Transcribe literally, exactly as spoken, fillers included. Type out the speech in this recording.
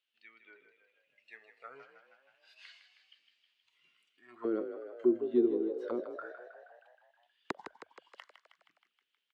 vidéo de démontage. Voilà, pas oublier de remettre ça.